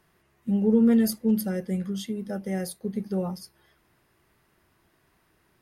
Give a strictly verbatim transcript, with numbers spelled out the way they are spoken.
Ingurumen hezkuntza eta inklusibitatea eskutik doaz.